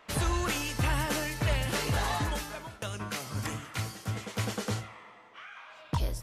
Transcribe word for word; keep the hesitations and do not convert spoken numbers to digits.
술이 닿을 때 뭔가 먹던 거리. Kiss